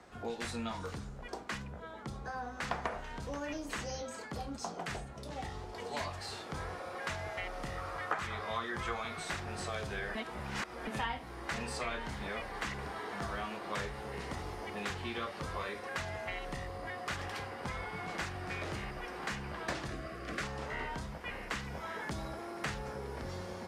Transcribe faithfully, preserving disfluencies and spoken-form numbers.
What was the number? Um, forty-six inches. Plus. All your joints inside there. Inside? Inside, yep. And around the pipe. Then you heat up the pipe.